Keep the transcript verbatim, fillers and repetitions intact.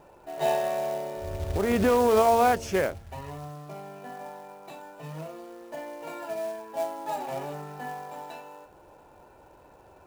What are you doing with all that shit?